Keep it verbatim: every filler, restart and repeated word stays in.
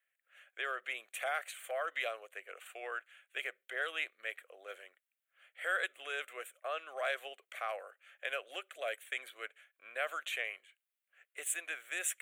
They were being taxed far beyond what they could afford. They could barely make a living. Herod lived with unrivaled power, and it looked like things would never change. It's into this